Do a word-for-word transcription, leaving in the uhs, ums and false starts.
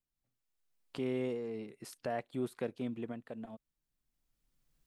के stack use करके implement करना होता